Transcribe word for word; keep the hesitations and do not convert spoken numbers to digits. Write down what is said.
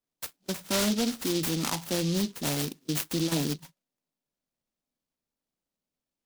The further fusion of the nuclei is delayed.